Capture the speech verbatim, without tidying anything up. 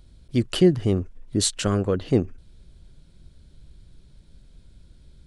You killed him. You strangled him.